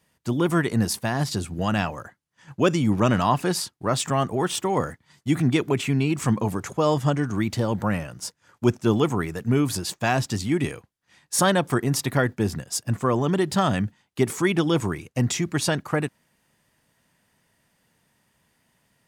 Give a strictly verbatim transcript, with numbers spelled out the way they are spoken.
Delivered in as fast as one hour. Whether you run an office, restaurant, or store, you can get what you need from over twelve hundred retail brands with delivery that moves as fast as you do. Sign up for Instacart Business, and for a limited time, get free delivery and two percent credit.